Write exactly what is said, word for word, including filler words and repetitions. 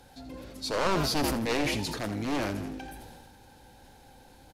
So all of this information is coming in,